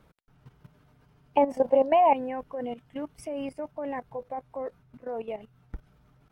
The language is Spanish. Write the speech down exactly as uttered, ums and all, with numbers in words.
En su primer año con el club se hizo con la Copa Royal.